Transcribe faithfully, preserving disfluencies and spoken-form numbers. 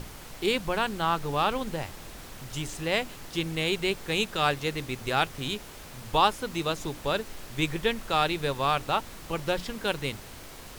एह् बड़ा नागवार होंदा ऐ जिसलै चेन्नई दे केईं कालजें दे विद्यार्थी बस्स दिवस उप्पर विघटनकारी ब्यहार दा प्रदर्शन करदे न।